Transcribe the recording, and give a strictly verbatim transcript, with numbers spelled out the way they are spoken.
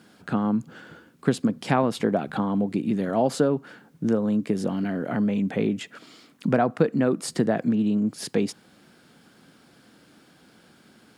com. Chris McAllister dot com will get you there also. The link is on our, our main page. But I'll put notes to that meeting space